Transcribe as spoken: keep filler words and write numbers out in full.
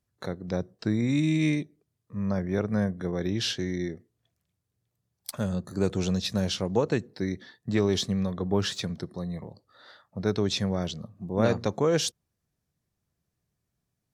когда ты, наверное, говоришь и э, когда ты уже начинаешь работать, ты делаешь немного больше, чем ты планировал. Вот это очень важно. Бывает да. такое, что